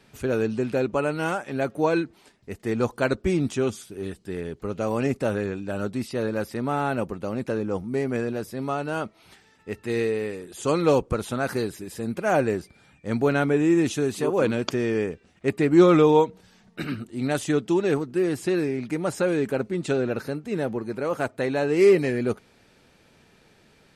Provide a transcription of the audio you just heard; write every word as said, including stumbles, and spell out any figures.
Feria del Delta del Paraná, en la cual este, los carpinchos, este, protagonistas de la noticia de la semana o protagonistas de los memes de la semana, este, son los personajes centrales en buena medida. Y yo decía, bueno, este, este biólogo, Ignacio Túnez, debe ser el que más sabe de carpinchos de la Argentina, porque trabaja hasta el A D N de los